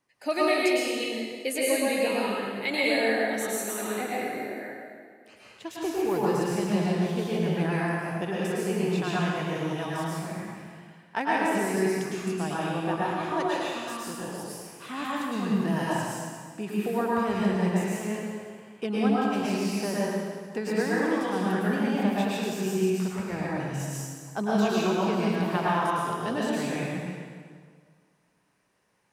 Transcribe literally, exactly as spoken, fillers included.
COVID nineteen isn't going to be gone anywhere unless it's gone everywhere. Just before this pandemic hit in America, but it was hitting in China and elsewhere, I read a series of tweets by you about how much hospitals have to invest before pandemics hit. In one case, you said there's very little time for any infectious disease preparedness unless you're looking to have hospital administrators.